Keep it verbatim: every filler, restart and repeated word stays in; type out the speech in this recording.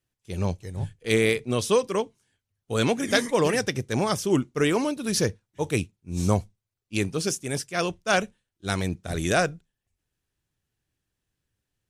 que no. Que no. Eh, nosotros podemos gritar colonia hasta que estemos azul, pero llega un momento que tú dices, ok, no. Y entonces tienes que adoptar la mentalidad